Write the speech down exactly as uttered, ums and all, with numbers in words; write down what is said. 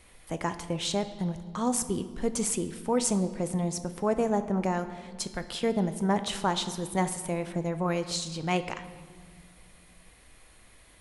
They got to their ship and with all speed put to sea, forcing the prisoners before they let them go to procure them as much flesh as was necessary for their voyage to Jamaica.